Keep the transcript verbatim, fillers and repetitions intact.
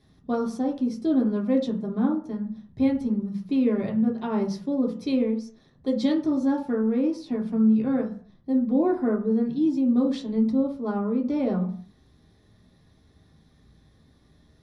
While Psyche stood on the ridge of the mountain, panting with fear and with eyes full of tears, the gentle Zephyr raised her from the earth and bore her with an easy motion into a flowery dale.